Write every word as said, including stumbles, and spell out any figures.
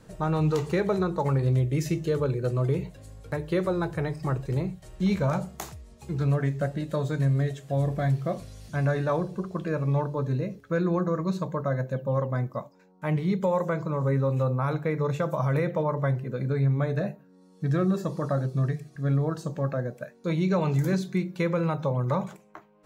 ನಾನೊಂದು ಕೇಬಲ್ನ ತೊಗೊಂಡಿದ್ದೀನಿ, D C cable ಇದೆ ನೋಡಿ. ಕೇಬಲ್ನ ಕನೆಕ್ಟ್ ಮಾಡ್ತೀನಿ. ಈಗ ಇದು ನೋಡಿ thirty thousand M H power bank and ಇಲ್ಲಿ ಔಟ್ಪುಟ್ ಕೊಟ್ಟಿದ್ದಾರೆ ನೋಡ್ಬೋದು. ಇಲ್ಲಿ ಟ್ವೆಲ್ ವೋಲ್ಟ್ವರೆಗೂ ಸಪೋರ್ಟ್ ಆಗುತ್ತೆ ಪವರ್ ಬ್ಯಾಂಕ್. ಆ್ಯಂಡ್ ಈ ಪವರ್ ಬ್ಯಾಂಕ್ ನೋಡ್ಬೋದು, ಇದೊಂದು ನಾಲ್ಕೈದು ವರ್ಷ ಹಳೆ ಪವರ್ ಬ್ಯಾಂಕ್ ಇದು ಇದು ಎಮ್ ಐ ಇದೆ. ಇದರಲ್ಲೂ ಸಪೋರ್ಟ್ ಆಗುತ್ತೆ ನೋಡಿ, ಟ್ವೆಲ್ ವೋಲ್ಟ್ ಸಪೋರ್ಟ್ ಆಗುತ್ತೆ. ಸೊ ಈಗ ಒಂದು ಯು ಎಸ್ ಬಿ ಕೇಬಲ್ನ ತೊಗೊಂಡು